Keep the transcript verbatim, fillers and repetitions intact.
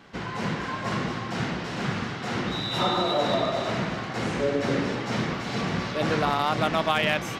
Wenn du laden, dann noch jetzt.